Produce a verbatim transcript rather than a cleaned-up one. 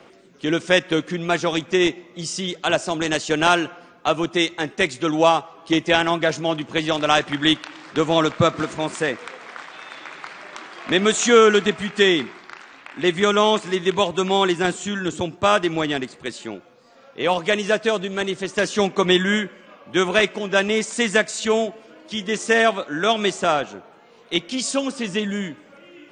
qui est le fait qu'une majorité ici à l'Assemblée nationale a voté un texte de loi qui était un engagement du président de la République devant le peuple français. Mais, monsieur le député, les violences, les débordements, les insultes ne sont pas des moyens d'expression. Et organisateurs d'une manifestation comme élus devraient condamner ces actions qui desservent leur message. Et qui sont ces élus